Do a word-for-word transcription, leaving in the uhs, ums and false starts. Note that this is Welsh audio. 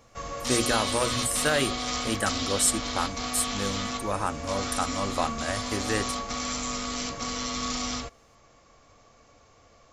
Fe gafodd hithau ei dangos i plant mewn gwahanol canolfannau hefyd.